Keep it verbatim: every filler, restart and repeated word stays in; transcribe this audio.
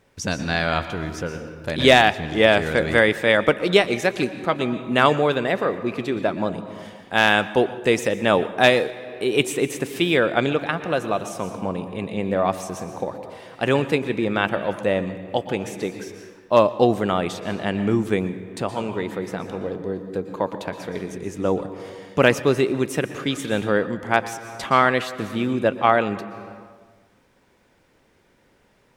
percent now after we've started paying yeah yeah f- very fair, but yeah, exactly, probably now more than ever we could do with that money, uh, but they said no. uh, it's it's the fear. I mean, look, Apple has a lot of sunk money in, in their offices in Cork. I don't think it'd be a matter of them upping sticks uh, overnight and, and moving to Hungary, for example, where, where the corporate tax rate is, is lower, but I suppose it would set a precedent or perhaps tarnish the view that Ireland